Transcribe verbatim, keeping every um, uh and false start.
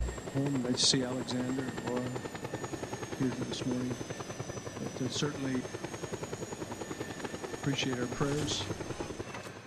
home. Nice to see Alexander Laura here this morning. But uh, certainly appreciate our prayers